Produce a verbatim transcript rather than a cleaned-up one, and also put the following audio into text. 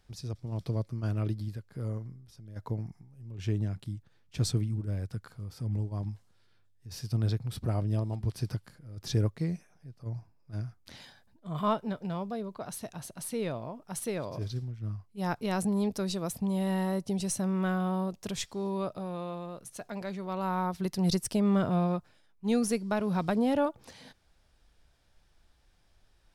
si zapamatovat jména lidí, tak uh, se mi jako mlží nějaký časový údaje, tak uh, se omlouvám, jestli to neřeknu správně, ale mám pocit, tak uh, tři roky je to, ne? Aha, no, no Bajvoko, asi, asi, asi jo, asi jo. Čtyři možná. Já, já zmíním to, že vlastně tím, že jsem uh, trošku uh, se angažovala v litoměřickém uh, music baru Habanero,